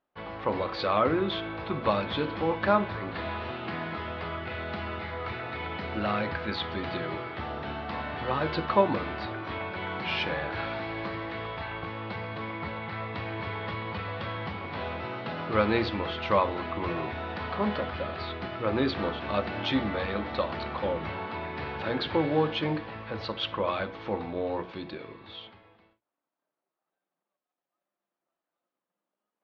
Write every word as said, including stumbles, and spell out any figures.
from luxurious to budget or camping. Like this video, write a comment, share. Ranismos Travel Guru. Contact us ranismos at gmail dot com. Thanks for watching and subscribe for more videos.